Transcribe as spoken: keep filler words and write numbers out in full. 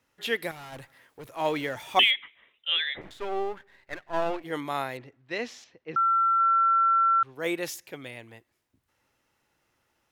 your God with all your heart, soul, and all your mind. This is the greatest commandment.